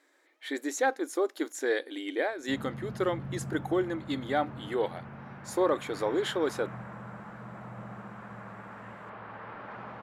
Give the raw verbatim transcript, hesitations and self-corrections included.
шістдесят відсотків це Ліля з її комп'ютером із прикольним ім'ям Йога. сорок, що залишилося,